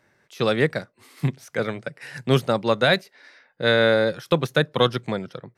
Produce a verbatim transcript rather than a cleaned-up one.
человека, скажем так, нужно обладать, э, чтобы стать проект-менеджером.